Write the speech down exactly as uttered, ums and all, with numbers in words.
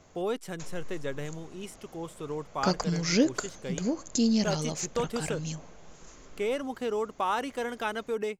पोइ छंछर ते जॾहिं मूं ईस्ट कोस्ट रोड पार करण जी कोशिश कई, двух генералов прокормил. केर मूंखे रोड पार ई करण कान पियो ॾे।